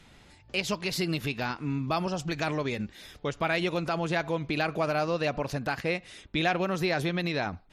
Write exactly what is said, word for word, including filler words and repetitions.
¿Eso qué significa? Vamos a explicarlo bien. Pues para ello contamos ya con Pilar Cuadrado de A Porcentaje. Pilar, buenos días, bienvenida.